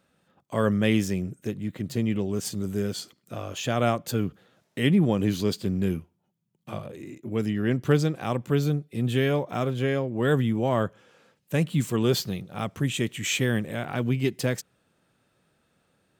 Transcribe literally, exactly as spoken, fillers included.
are amazing that you continue to listen to this. Uh, shout out to anyone who's listening new. Uh, whether you're in prison, out of prison, in jail, out of jail, wherever you are, thank you for listening. I appreciate you sharing. I, we get texts